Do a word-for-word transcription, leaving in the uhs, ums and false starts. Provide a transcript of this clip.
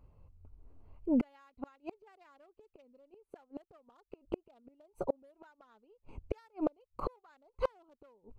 ગયા અઠવાડિયે જ્યારે આરોગ્ય કેન્દ્રની સવલતોમાં કેટલીક એમ્બ્યુલન્સ ઉમેરવામાં આવી ત્યારે મને ખૂબ આનંદ થયો હતો.